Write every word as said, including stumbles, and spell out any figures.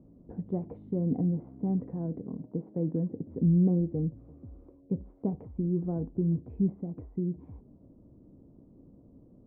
projection and the scent cloud of this fragrance. It's amazing. It's sexy without being too sexy.